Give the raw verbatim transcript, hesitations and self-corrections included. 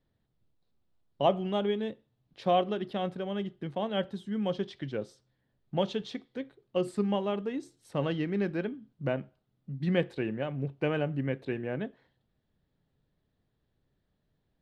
Abi bunlar beni çağırdılar, iki antrenmana gittim falan. Ertesi gün maça çıkacağız. Maça çıktık. Asılmalardayız. Sana yemin ederim ben bir metreyim ya. Muhtemelen bir metreyim yani.